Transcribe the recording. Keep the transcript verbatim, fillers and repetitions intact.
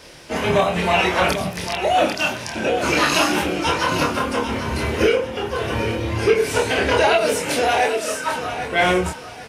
That was close. Round.